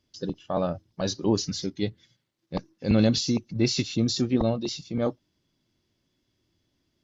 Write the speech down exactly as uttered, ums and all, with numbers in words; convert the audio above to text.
que fala mais grosso, não sei o quê. Eu não lembro se desse filme, se o vilão desse filme é o